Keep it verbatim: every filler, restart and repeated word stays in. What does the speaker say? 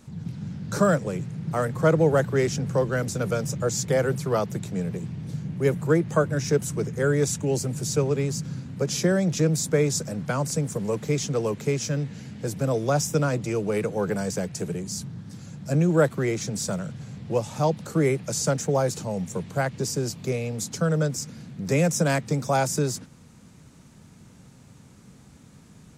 Currently, our incredible recreation programs and events are scattered throughout the community. We have great partnerships with area schools and facilities, but sharing gym space and bouncing from location to location has been a less than ideal way to organize activities. A new recreation center will help create a centralized home for practices, games, tournaments, dance and acting classes,